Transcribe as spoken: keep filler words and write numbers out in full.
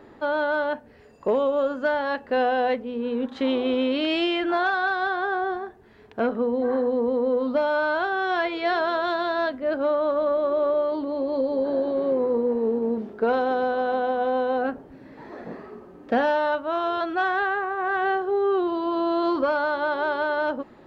Козака дівчина гула, як голубка, та вона